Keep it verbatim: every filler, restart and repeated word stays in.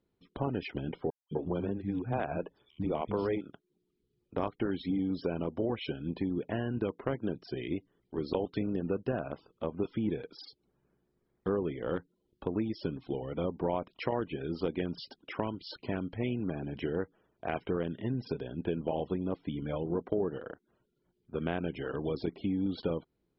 punishment for women who had the operation. Doctors use an abortion to end a pregnancy, resulting in the death of the fetus. Earlier, police in Florida brought charges against Trump's campaign manager after an incident involving a female reporter. The manager was accused of